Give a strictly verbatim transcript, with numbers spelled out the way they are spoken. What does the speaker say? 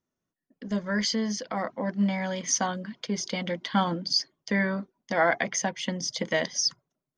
The verses are ordinarily sung to standard tones, though there are exceptions to this.